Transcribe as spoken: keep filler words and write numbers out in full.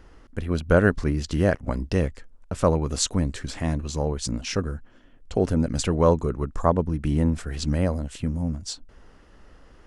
But he was better pleased yet when Dick, a fellow with a squint whose hand was always in the sugar, told him that Mister Wellgood would probably be in for his mail in a few moments.